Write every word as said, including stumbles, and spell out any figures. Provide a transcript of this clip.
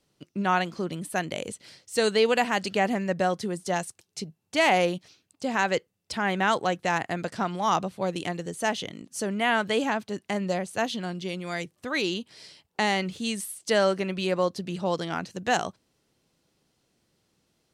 not including Sundays. So they would have had to get him the bill to his desk today to have it time out like that and become law before the end of the session. So now they have to end their session on January third, and he's still going to be able to be holding on to the bill.